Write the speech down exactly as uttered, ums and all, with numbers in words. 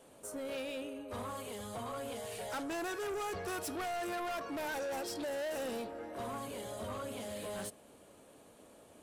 Say, oh yeah, oh yeah. I'm better than what, that's where you rock my last name. Oh yeah, oh yeah, yeah.